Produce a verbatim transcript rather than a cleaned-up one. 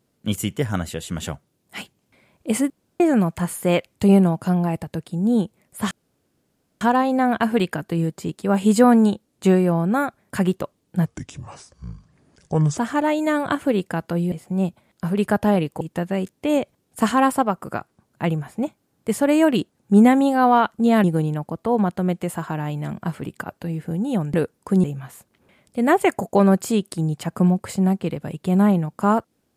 について話をしましょう。はい。エスディージーズ の達成というのを考えたときに、サハラ以南アフリカという地域は非常に重要な鍵となってきます。うん、このサハラ以南アフリカというですね、アフリカ大陸をいただいて、サハラ砂漠がありますね。で、それより南側にある国のことをまとめてサハラ以南アフリカというふうに呼んでいる国でいます。で、なぜここの地域に着目しなければいけないのか